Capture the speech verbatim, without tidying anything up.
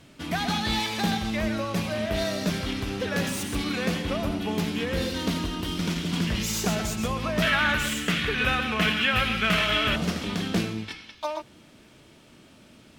Cada vieja que lo ve le escurre como bien. Quizás no verás la mañana.